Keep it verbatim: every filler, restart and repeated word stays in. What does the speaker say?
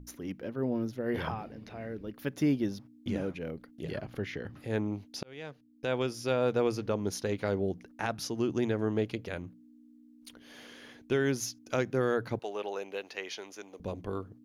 sleep. Everyone was very yeah. hot and tired. Like fatigue is yeah. no joke. Yeah. yeah, for sure. And so yeah, that was uh, that was a dumb mistake. I will absolutely never make again. There's uh, there are a couple little indentations in the bumper